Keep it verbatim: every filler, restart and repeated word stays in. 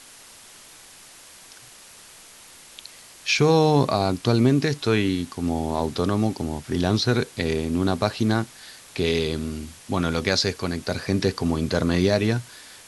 Yo actualmente estoy como autónomo, como freelancer, eh, en una página que, mm, bueno, lo que hace es conectar gente, es como intermediaria.